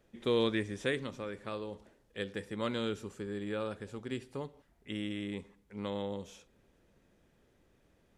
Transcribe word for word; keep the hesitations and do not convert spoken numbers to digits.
Benedicto dieciséis nos ha dejado el testimonio de su fidelidad a Jesucristo y nos